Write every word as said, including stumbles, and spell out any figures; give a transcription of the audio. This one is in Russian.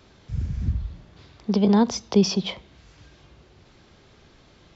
двенадцать тысяч